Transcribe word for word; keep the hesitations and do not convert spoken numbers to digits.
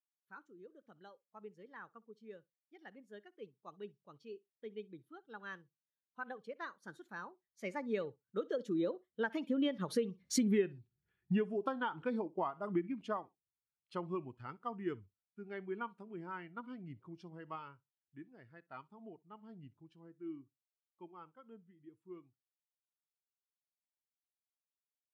Pháo chủ yếu được thẩm lậu qua biên giới Lào, Campuchia, nhất là biên giới các tỉnh Quảng Bình, Quảng Trị, Tây Ninh, Bình Phước, Long An. Hoạt động chế tạo, sản xuất pháo xảy ra nhiều, đối tượng chủ yếu là thanh thiếu niên, học sinh, sinh viên. Nhiều vụ tai nạn gây hậu quả đang biến nghiêm trọng. Trong hơn một tháng cao điểm, từ ngày mười lăm tháng mười hai năm hai nghìn không trăm hai mươi ba đến ngày hai mươi tám tháng một năm hai nghìn không trăm hai mươi tư, Công an các đơn vị địa phương